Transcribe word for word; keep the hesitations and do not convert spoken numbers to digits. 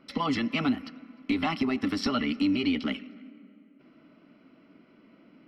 Explosion imminent. Evacuate the facility immediately.